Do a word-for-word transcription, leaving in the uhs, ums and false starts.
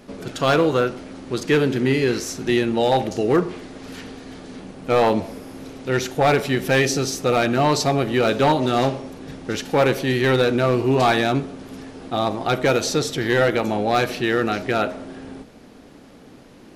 The title that was given to me is the Involved Board. Um, there's quite a few faces that I know. Some of you I don't know. There's quite a few here that know who I am. Um, I've got a sister here, I got my wife here, and I've got